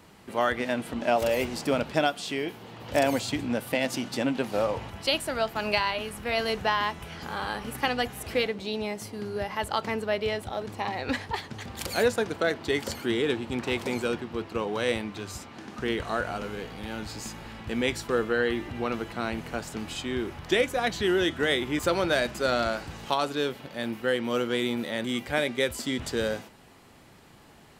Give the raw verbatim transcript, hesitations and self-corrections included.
Varga in from L A. He's doing a pinup shoot, and we're shooting the fancy Jenna DeVoe. Jake's a real fun guy. He's very laid back. Uh, he's kind of like this creative genius who has all kinds of ideas all the time. I just like the fact Jake's creative. He can take things other people would throw away and just create art out of it. You know, it's just, it makes for a very one-of-a-kind custom shoot. Jake's actually really great. He's someone that's uh, positive and very motivating, and he kind of gets you to